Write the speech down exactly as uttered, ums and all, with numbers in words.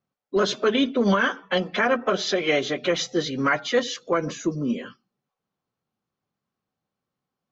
L'esperit humà encara persegueix aquestes imatges quan somia.